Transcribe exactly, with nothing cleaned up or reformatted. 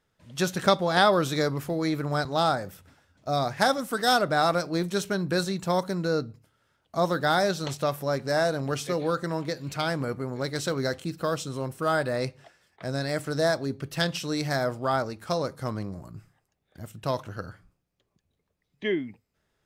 just a couple hours ago before we even went live. Uh, haven't forgot about it. We've just been busy talking to other guys and stuff like that, and we're still working on getting time open. Like I said, we got Keith Carson's on Friday, and then after that, we potentially have Riley Cullet coming on. I have to talk to her. Dude,